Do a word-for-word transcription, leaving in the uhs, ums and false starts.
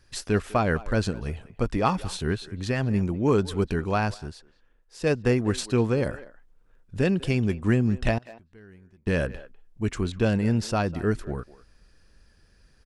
their fire presently, but the officers, examining the woods with their glasses, said they were still there. Then came the grim task of burying the dead, which was done inside the earthwork.